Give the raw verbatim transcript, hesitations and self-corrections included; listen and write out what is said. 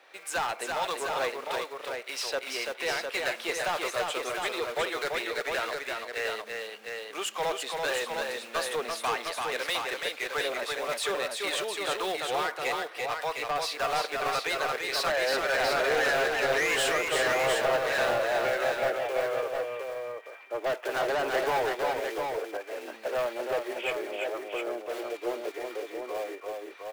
in modo corretto, corretto, corretto e sapiente anche da chi è stato calciatore. Quindi io voglio capire, capitano, Bruscolotti Bastoni sbaglia chiaramente, perché quella è una simulazione, risulta dopo anche a pochi passi dall'arbitro la pena, perché sa che si ha fatto una grande cosa, però non capisce, non